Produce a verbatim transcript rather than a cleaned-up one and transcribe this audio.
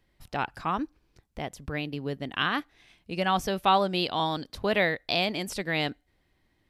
dot com. That's Brandy with an I. You can also follow me on Twitter and Instagram